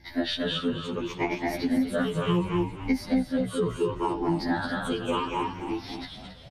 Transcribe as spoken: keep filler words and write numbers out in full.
Ist